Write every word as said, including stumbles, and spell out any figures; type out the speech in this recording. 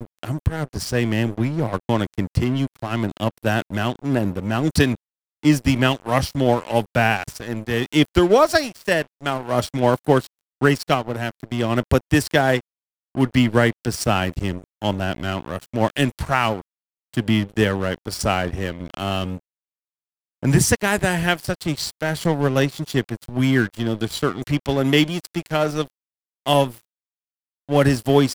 I'm proud to say, man, we are going to continue climbing up that mountain, and the mountain is the Mount Rushmore of bass. And uh, if there was a said Mount Rushmore, of course, Ray Scott would have to be on it, but this guy would be right beside him on that Mount Rushmore, and proud to be there right beside him. Um, and this is a guy that I have such a special relationship. It's weird. You know, there's certain people, and maybe it's because of, of what his voice